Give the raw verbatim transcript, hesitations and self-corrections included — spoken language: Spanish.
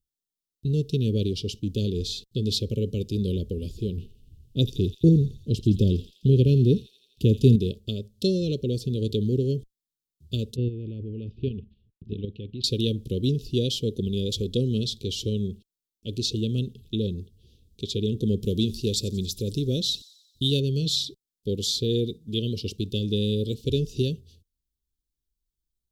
No tiene varios hospitales donde se va repartiendo la población. Hace un hospital muy grande que atiende a toda la población de Gotemburgo, a toda la población de lo que aquí serían provincias o comunidades autónomas, que son, aquí se llaman Län, que serían como provincias administrativas, y además, por ser, digamos, hospital de referencia,